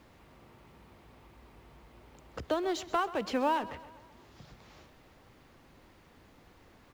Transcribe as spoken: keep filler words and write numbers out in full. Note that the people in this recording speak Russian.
кто наш папа чувак